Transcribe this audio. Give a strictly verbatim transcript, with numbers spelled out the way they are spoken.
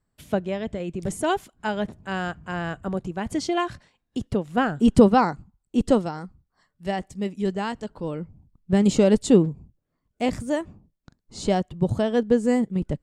מפגרת הייתי. בסוף, המוטיבציה שלך היא טובה. היא טובה, היא טובה, ואת יודעת הכל, ואני שואלת שוב, איך זה שאת בוחרת בזה,